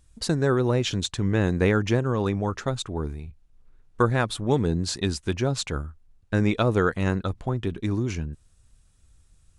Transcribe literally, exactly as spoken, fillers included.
In their relations to men they are generally more trustworthy. Perhaps woman's is the juster, and the other an appointed illusion.